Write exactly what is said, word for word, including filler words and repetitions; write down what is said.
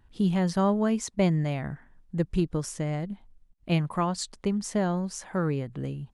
"He has always been there," the people said, and crossed themselves hurriedly.